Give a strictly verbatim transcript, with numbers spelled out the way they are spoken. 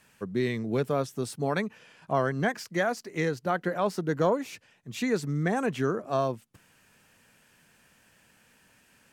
for being with us this morning. Our next guest is Doctor Elsa DeGosh, and she is manager of